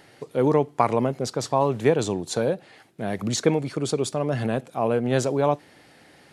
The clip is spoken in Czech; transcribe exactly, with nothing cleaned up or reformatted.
Europarlament dneska schválil dvě rezoluce. K Blízkému východu se dostaneme hned, ale mě zaujala